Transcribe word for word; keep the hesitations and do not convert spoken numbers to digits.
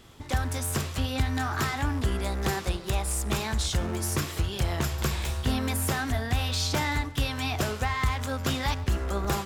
Don't disappear, no, I don't need another yes man. Show me some fear, give me some elation, give me a ride. We'll be like people on